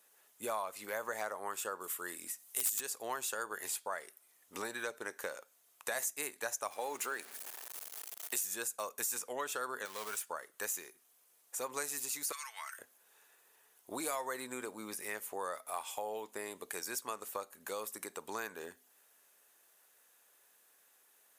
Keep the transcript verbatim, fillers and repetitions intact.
Y'all, if you ever had an orange sherbet freeze, it's just orange sherbet and Sprite blended up in a cup. That's it. That's the whole drink. It's just uh, it's just orange sherbet and a little bit of Sprite. That's it. Some places just use soda water. We already knew that we was in for a, a whole thing because this motherfucker goes to get the blender.